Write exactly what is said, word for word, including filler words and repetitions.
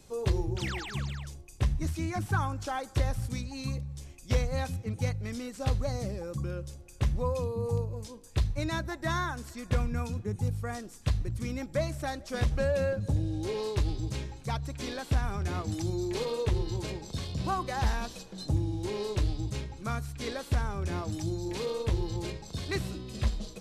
Oh, you see a sound try test we. Yes, him get me miserable. Whoa, in other dance you don't know the difference between him bass and treble. Oh, got to kill a sound now. Oh, oh gosh. Oh, must kill a sound now. Oh, listen.